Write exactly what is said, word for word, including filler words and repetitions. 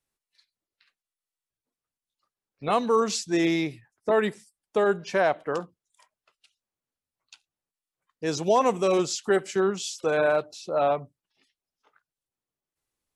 Numbers, the thirty-third chapter, is one of those scriptures that uh,